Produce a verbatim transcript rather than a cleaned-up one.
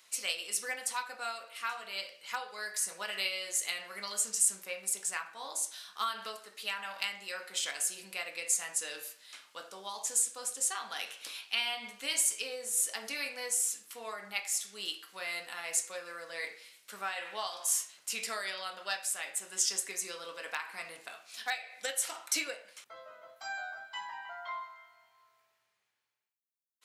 today is we're going to talk about how it is, how it works and what it is, and we're going to listen to some famous examples on both the piano and the orchestra so you can get a good sense of what the waltz is supposed to sound like. And this is, I'm doing this for next week when I, spoiler alert, provide a waltz tutorial on the website, so this just gives you a little bit of background info. Alright, let's hop to it!